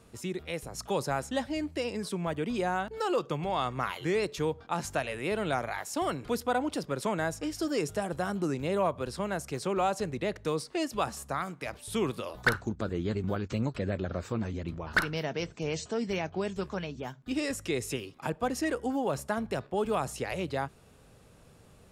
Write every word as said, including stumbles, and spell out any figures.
decir esas cosas, la gente en su mayoría no lo tomó a mal. De hecho, hasta le dieron la razón, pues para muchas personas, esto de estar dando dinero a personas que solo hacen directos es bastante absurdo. Por culpa de Yarimoa le tengo que dar la razón a Yarimoa. Primera vez que estoy de acuerdo con ella. Y es que sí, al parecer hubo bastante apoyo hacia ella,